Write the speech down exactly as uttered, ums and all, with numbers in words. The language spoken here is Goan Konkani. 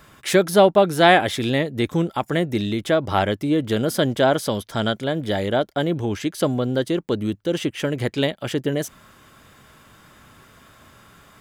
क्षक जावपाक जाय आशिल्लें देखून आपणे दिल्लीच्या भारतीय जनसंचार संस्थानांतल्यान जायरात आनी भौशीक संबंदांचेर पदव्युत्तर शिक्षण घेतलें अशें तिणें सांगलें.